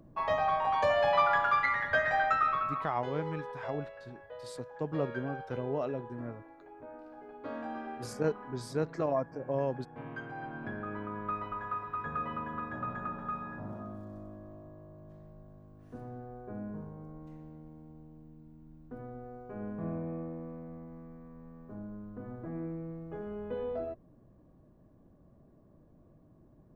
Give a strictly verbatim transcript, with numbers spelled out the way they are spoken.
ديك عوامل تحاول تسطب لك دماغك، تروق لك دماغك، بالذات بالذات لو عت... اه بز...